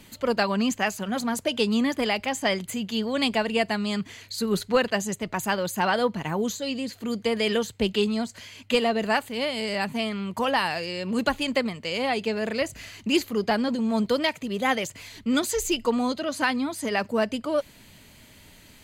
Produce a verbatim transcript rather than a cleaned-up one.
Los protagonistas son los más pequeñines de la casa, el Txikigune, que abría también sus puertas este pasado sábado para uso y disfrute de los pequeños que la verdad eh, hacen cola eh, muy pacientemente, eh, hay que verles disfrutando de un montón de actividades. No sé si como otros años el acuático